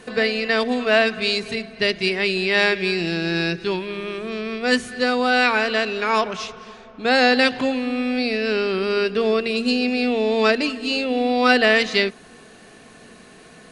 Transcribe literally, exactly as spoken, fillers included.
بينهما في ستة أيام ثم استوى على العرش ما لكم من دونه من ولي ولا شفيع